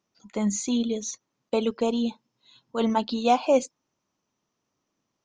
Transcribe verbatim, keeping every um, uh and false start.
utensilios, peluquería o el maquillaje